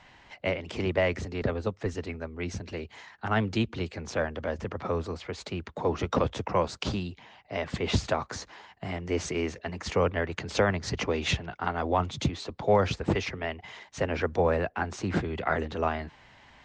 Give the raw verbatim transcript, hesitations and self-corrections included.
uh, in Killybegs. Indeed, I was up visiting them recently, and I'm deeply concerned about the proposals for steep quota cuts across key uh, fish stocks. And this is an extraordinarily concerning situation, and I want to support the fishermen, Senator Boyle and Seafood Ireland Alliance.